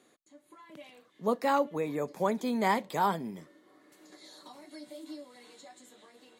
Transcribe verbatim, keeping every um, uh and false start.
Look out where you're pointing that gun. All right, Bree, thank you. We're going to get you out to some breaking